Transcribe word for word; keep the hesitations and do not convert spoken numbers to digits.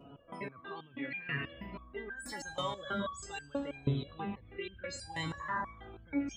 in the palm of your hand. And masters of all levels find what they need with the Thinkorswim app.